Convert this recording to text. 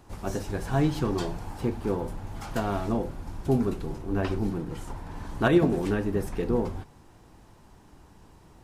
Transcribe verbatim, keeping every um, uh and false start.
私が最初の説教したの本文と同じ本文です。内容も同じですけど、